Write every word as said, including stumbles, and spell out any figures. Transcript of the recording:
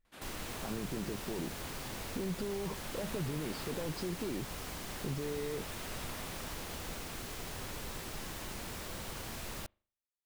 আমি কিন্তু করি। কিন্তু একটা জিনিস, সেটা হচ্ছে কি যে